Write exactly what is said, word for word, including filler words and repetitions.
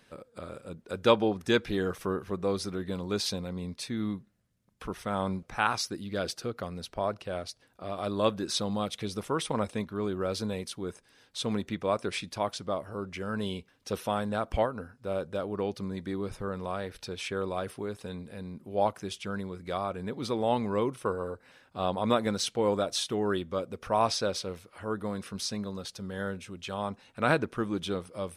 a, a double dip here for, for those that are going to listen. I mean, two profound paths that you guys took on this podcast. Uh, I loved it so much because the first one I think really resonates with so many people out there. She talks about her journey to find that partner that, that would ultimately be with her in life, to share life with and, and walk this journey with God. And it was a long road for her. Um, I'm not going to spoil that story, but the process of her going from singleness to marriage with John, and I had the privilege of, of